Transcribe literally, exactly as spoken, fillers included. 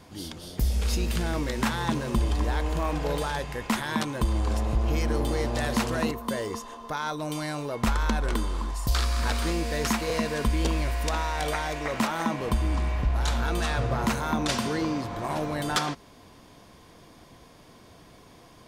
She coming on to me, I crumble like economist. Hit her with that straight face, following lobotomies. I think they scared of being fly like La Bamba B. I'm at Bahama Breeze, blowing on